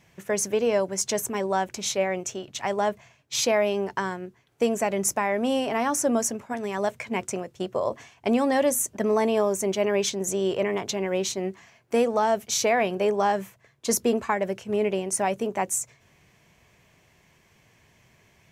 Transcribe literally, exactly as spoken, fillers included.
The first video was just my love to share and teach. I love sharing um, things that inspire me, and I also, most importantly, I love connecting with people. And you'll notice the millennials and Generation Z, internet generation, they love sharing. They love just being part of a community, and so I think that's